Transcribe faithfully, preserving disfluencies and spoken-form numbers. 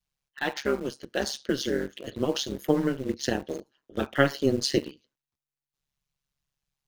Hatra was the best preserved and most informative example of a Parthian city.